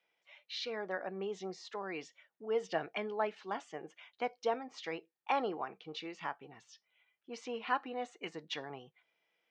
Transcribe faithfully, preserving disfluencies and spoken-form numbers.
share their amazing stories, wisdom, and life lessons that demonstrate anyone can choose happiness. You see, happiness is a journey.